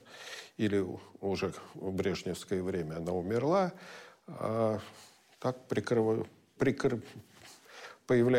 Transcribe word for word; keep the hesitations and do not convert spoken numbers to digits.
или уже в брежневское время она умерла, а так прикрыв... прикрыв... появляется